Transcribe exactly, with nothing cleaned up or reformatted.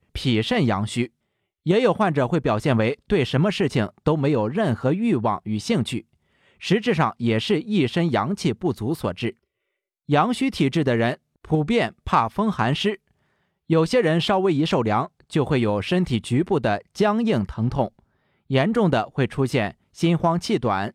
脾肾阳虚。也有患者会表现为对什么事情都没有任何欲望与兴趣，实质上也是一身阳气不足所致。阳虚体质的人普遍怕风寒湿，有些人稍微一受凉就会有身体局部的僵硬疼痛，严重的会出现心慌气短、